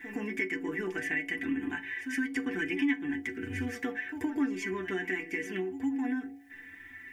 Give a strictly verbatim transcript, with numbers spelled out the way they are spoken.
ここ見ててこう評価されてたものがそういったことができなくなってくる。そうすると個々に仕事を与えてその個々の